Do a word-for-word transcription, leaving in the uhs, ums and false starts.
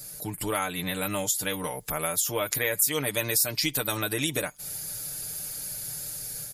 culturali nella nostra Europa. La sua creazione venne sancita da una delibera